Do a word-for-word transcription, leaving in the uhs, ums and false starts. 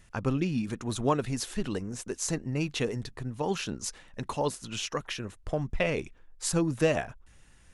I believe it was one of his fiddlings that sent nature into convulsions and caused the destruction of Pompeii. So there.